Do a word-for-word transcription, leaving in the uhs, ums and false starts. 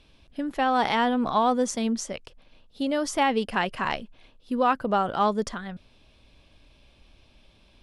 Him fella Adam all the same sick. He no savvy kai kai. He walk about all the time.